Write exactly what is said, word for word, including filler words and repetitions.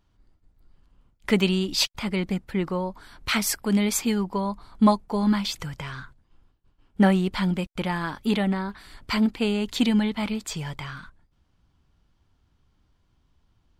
그들이 식탁을 베풀고 파수꾼을 세우고 먹고 마시도다. 너희 방백들아 일어나 방패에 기름을 바를지어다.